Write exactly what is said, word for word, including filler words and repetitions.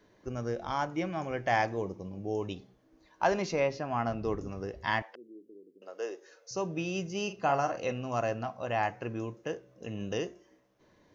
കൊടുക്കുന്നത് ആദ്യം നമ്മൾ ടാഗ് കൊടുക്കുന്നു ബോഡി, അതിനുശേഷമാണ് എന്ത് കൊടുക്കുന്നത് ആട്രിബ്യൂട്ട് കൊടുക്കുന്നത്. സോ ബി ജി കളർ എന്ന് പറയുന്ന ഒരു ആട്രിബ്യൂട്ട് ഉണ്ട്.